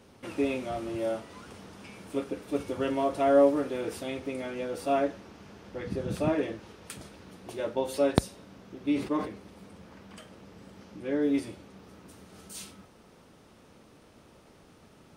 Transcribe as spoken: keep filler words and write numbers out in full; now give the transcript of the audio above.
thing on the, uh, flip, the, flip the rim out tire over and do the same thing on the other side. Break the other side and you got both sides, your bead's broken. Very easy.